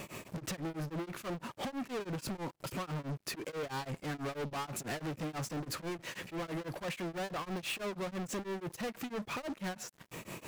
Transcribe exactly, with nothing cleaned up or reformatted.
the Tech News of the Week, from home theater to smart home to A I and robots and everything else in between. If you want to get a question read on the show, go ahead and send it in the Tech Fever podcast